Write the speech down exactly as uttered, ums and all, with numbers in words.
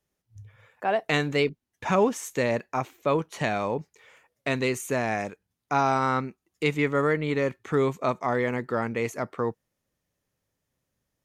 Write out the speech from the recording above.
Got it. And they posted a photo and they said, um, if you've ever needed proof of Ariana Grande's appropriate